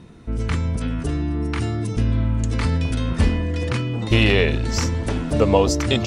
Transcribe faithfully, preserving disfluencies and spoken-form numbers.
He is the most interesting